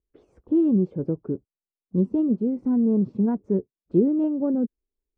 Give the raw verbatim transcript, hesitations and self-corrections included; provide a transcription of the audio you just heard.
ピスケーに所属。にせんじゅうさんねんしがつ、じゅうねんごの